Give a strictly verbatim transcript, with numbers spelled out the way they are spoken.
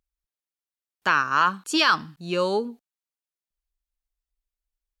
打酱油，